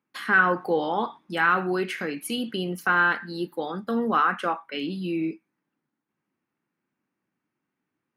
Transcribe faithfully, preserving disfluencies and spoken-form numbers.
效果也會隨之變化，以廣東話作比喻